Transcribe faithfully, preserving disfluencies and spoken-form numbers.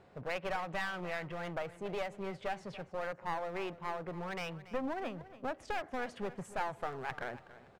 To break it all down, we are joined by C B S News Justice reporter Paula Reed. Paula, good morning. Good morning. Let's start first with the cell phone record.